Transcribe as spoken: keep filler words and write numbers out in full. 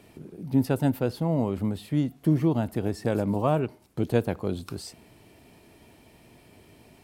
d'une certaine façon, je me suis toujours intéressé à la morale, peut-être à cause de